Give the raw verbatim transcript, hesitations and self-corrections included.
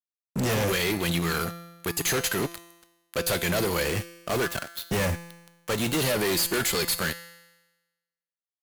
yeah. one way when you were with the church group, but tugged another way other times. Yeah. But you did have a spiritual experience